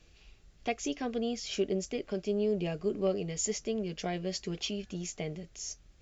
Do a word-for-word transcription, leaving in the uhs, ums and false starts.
taxi companies should instead continue their good work in assisting their drivers to achieve these standards